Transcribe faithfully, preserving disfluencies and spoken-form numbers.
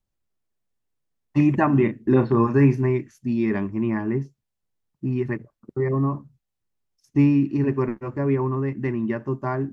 Y también los juegos de Disney sí eran geniales. Y recuerdo que había uno, sí, y recuerdo que había uno de, de Ninja Total,